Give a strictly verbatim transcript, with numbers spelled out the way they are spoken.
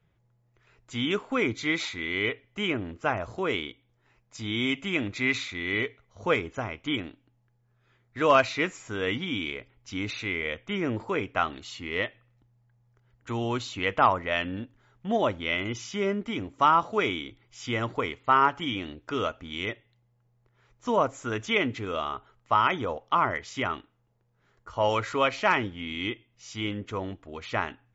即会之时，定在会；即定之时，会在定。若识此义，即是定会等学。诸学道人，莫言先定发会，先会发定个别。作此见者，法有二相：口说善语，心中不善。